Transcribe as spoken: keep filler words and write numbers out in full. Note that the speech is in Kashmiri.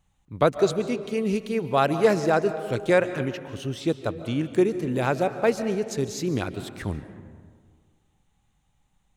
بدقٕسمتی كِنۍ ہیٚکہِ واریاہ زیادٕ ژۄکیر امِچ خصوٗصیت تبدیل کٔرتھ، لہذا پزِ نہٕ یہِ ژھٔرسٕے میادس کھیوٚن۔